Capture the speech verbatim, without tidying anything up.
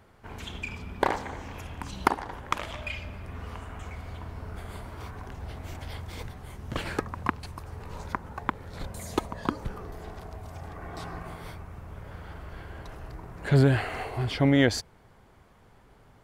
Because it, show me your